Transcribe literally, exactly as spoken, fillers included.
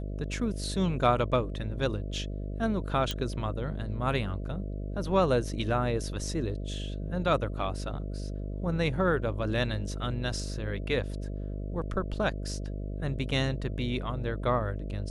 the truth soon got about in the village, and Lukashka's mother and Marianka, as well as Elias Vasilich and other Cossacks, when they heard of Olenin's unnecessary gift, were perplexed and began to be on their guard against